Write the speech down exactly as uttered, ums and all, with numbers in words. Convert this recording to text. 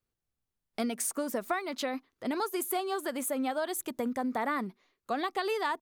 En Exclusive Furniture tenemos diseños de diseñadores que te encantarán, con la calidad